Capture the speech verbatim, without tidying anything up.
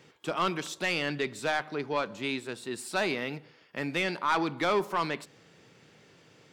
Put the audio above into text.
to understand exactly what Jesus is saying. And then I would go from